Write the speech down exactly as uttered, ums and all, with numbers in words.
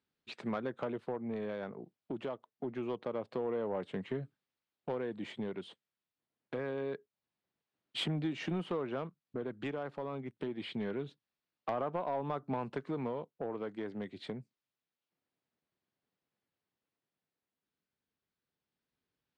ihtimalle Kaliforniya'ya, yani ucak ucuz o tarafta oraya var çünkü. Orayı düşünüyoruz. Ee, şimdi şunu soracağım. Böyle bir ay falan gitmeyi düşünüyoruz. Araba almak mantıklı mı orada gezmek için?